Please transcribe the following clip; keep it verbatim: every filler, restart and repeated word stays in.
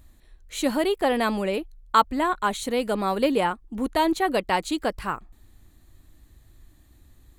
शहरीकरणामुळे आपला आश्रय गमावलेल्या भुतांच्या गटाची कथा.